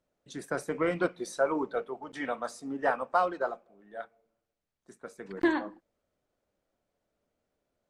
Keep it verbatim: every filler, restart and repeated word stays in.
Ci sta seguendo, ti saluta tuo cugino Massimiliano Paoli dalla Puglia. Ti sta seguendo.